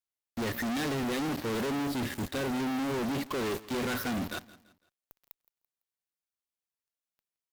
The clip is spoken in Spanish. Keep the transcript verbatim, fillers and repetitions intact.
y a finales de año podremos disfrutar de un nuevo disco de Tierra Santa.